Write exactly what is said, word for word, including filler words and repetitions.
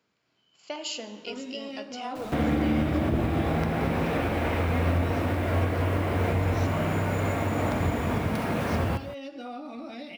Fashion is in a terrible state.